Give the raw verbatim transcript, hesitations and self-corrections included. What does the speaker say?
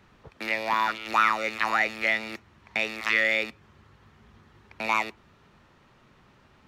You are now intelligent and good.